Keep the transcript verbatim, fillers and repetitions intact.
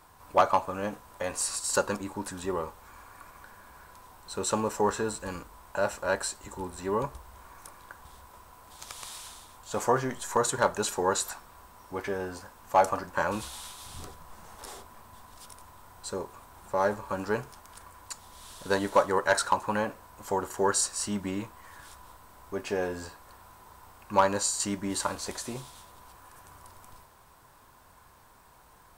y component and set them equal to zero. So sum of the forces in Fx equals zero. So first, you, first we have this force, which is five hundred pounds. So five hundred. And then you've got your x component for the force C B, which is minus C B sine sixty.